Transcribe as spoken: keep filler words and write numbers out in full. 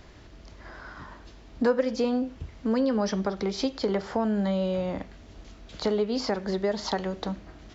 Добрый день. Мы не можем подключить телефонный телевизор к Сбер салюту.